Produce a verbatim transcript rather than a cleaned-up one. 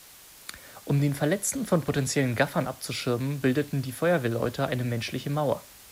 Um den Verletzten von potenziellen Gaffern abzuschirmen, bildeten die Feuerwehrleute eine menschliche Mauer.